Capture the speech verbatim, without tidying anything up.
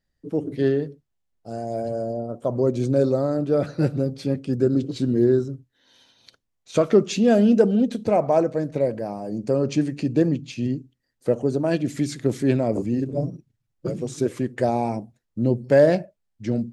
porque eh, acabou a Disneylândia, né, tinha que demitir mesmo. Só que eu tinha ainda muito trabalho para entregar, então eu tive que demitir. Foi a coisa mais difícil que eu fiz na vida, é você ficar no pé de um